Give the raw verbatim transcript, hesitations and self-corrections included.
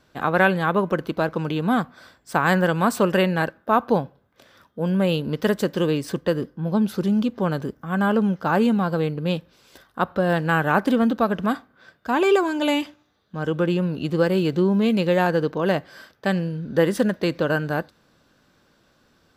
அவரால் ஞாபகப்படுத்தி பார்க்க முடியுமா? சாயந்தரமா சொல்கிறேன்னார். பார்ப்போம். உண்மை மித்திரசத்ருவை சுட்டது. முகம் சுருங்கி போனது. ஆனாலும் காரியமாக வேண்டுமே. அப்போ நான் ராத்திரி வந்து பார்க்கட்டுமா? காலையில் வாங்களேன். மறுபடியும் இதுவரை எதுவுமே நிகழாதது போல தன் தரிசனத்தை தொடர்ந்தார்.